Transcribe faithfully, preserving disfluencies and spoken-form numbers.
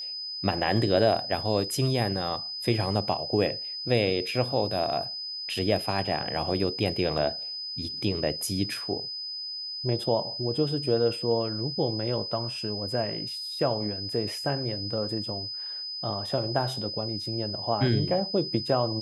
蛮难得的，然后经验呢非常的宝贵，为之后的职业发展，然后又奠定了一定的基础。没错，我就是觉得说，如果没有当时我在校园这三年的这种呃校园大使的管理经验的话，应嗯该会比较